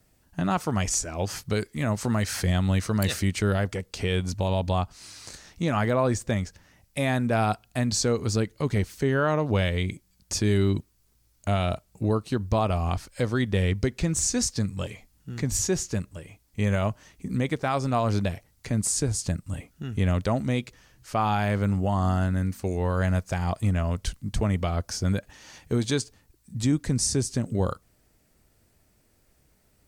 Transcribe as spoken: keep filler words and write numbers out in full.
And not for myself, but, you know, for my family, for my yeah. future. I've got kids, blah, blah, blah. You know, I got all these things. And uh, and so it was like, okay, figure out a way to uh, work your butt off every day, but consistently, mm. consistently, you know, make a thousand dollars a day consistently, mm. you know, don't make five and one and four and a thousand, you know, t- twenty bucks. And it was just do consistent work.